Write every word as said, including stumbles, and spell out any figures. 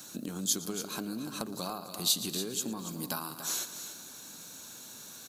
연습을 하는 하루가 되시기를 소망합니다.